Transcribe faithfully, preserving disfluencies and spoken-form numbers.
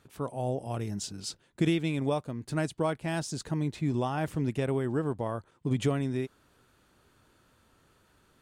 for all audiences. Good evening and welcome. Tonight's broadcast is coming to you live from the Getaway River Bar. We'll be joining the